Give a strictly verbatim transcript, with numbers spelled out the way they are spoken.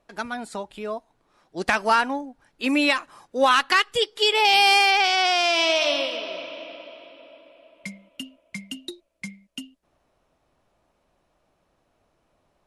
我慢訴求歌声の意味や分かってきれ。